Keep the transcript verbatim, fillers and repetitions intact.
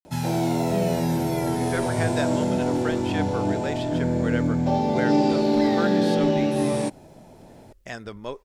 If you've ever had that moment in a friendship or relationship or whatever, where the hurt is so deep and the mo